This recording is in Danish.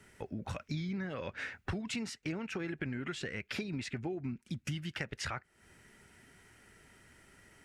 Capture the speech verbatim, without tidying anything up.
og Ukraine og Putins eventuelle benyttelse af kemiske våben i de, vi kan betragte